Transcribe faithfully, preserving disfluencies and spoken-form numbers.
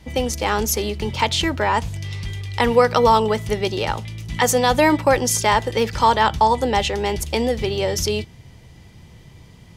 things down so you can catch your breath and work along with the video. As another important step, they've called out all the measurements in the video so you